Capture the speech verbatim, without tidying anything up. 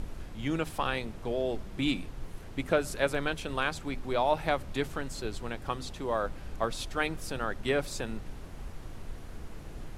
unifying goal be? Because as I mentioned last week, we all have differences when it comes to our, our strengths and our gifts, and